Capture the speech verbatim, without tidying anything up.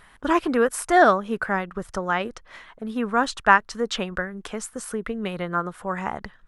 "But I can do it still," he cried with delight, and he rushed back to the chamber and kissed the sleeping maiden on the forehead.